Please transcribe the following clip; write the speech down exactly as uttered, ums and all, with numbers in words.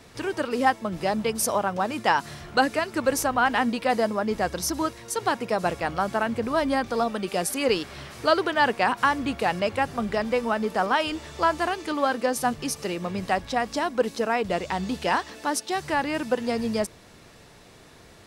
True terlihat menggandeng seorang wanita. Bahkan kebersamaan Andika dan wanita tersebut sempat dikabarkan lantaran keduanya telah menikah siri. Lalu benarkah Andika nekat menggandeng wanita lain lantaran keluarga sang istri meminta Cha Cha bercerai dari Andika pasca karir bernyanyinya?